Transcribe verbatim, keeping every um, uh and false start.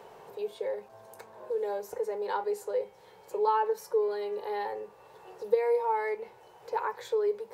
future. Who knows? Because, I mean, obviously, it's a lot of schooling, and it's very hard to actually become